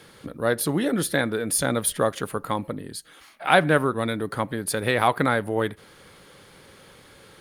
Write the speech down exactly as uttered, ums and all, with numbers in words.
right? So we understand the incentive structure for companies. I've never run into a company that said, hey, how can I avoid